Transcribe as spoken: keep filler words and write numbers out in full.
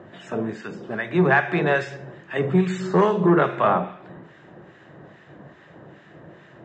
services. When I give happiness, I feel so good, Appa.